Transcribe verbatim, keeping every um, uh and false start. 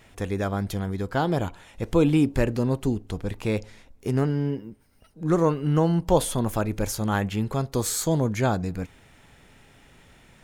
metterli davanti a una videocamera e poi lì perdono tutto, perché non, loro non possono fare i personaggi in quanto sono già dei personaggi.